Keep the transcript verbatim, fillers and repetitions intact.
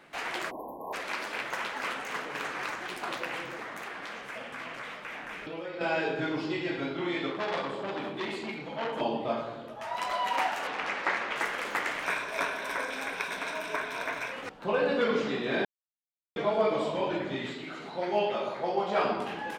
Kolejne wyróżnienie wędruje do koła gospodyń wiejskich w Olmontach. Kolejne wyróżnienie koła gospodyń wiejskich w Hołodach, Hołodzianach.